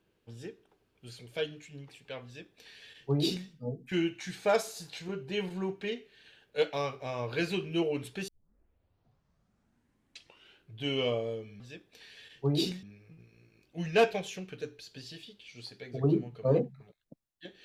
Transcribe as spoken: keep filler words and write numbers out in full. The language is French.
de son fine tuning supervisé, oui, qui, oui. que tu fasses, si tu veux, développer euh, un, un réseau de neurones spécifique de euh, oui. qui, ou une attention peut-être spécifique, je sais pas exactement oui, comment. Oui. comment